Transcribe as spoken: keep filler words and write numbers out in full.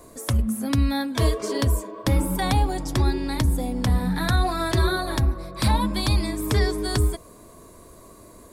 Six of my bitches, they say which one I say nah, I want all of them. Happiness is the same.